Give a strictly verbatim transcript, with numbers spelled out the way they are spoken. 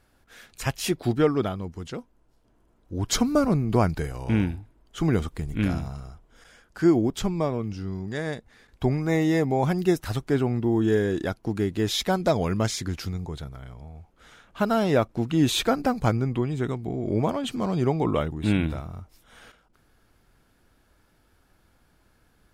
자치 구별로 나눠보죠. 오천만 원도 안 돼요. 음. 스물여섯 개니까. 음. 그 오천만 원 중에 동네에 뭐 한 개, 다섯 개 정도의 약국에게 시간당 얼마씩을 주는 거잖아요. 하나의 약국이 시간당 받는 돈이 제가 뭐 오만 원, 십만 원 이런 걸로 알고 있습니다. 음.